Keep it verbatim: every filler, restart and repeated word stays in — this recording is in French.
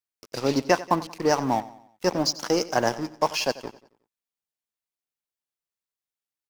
relie perpendiculairement Féronstrée à la rue Hors-Château.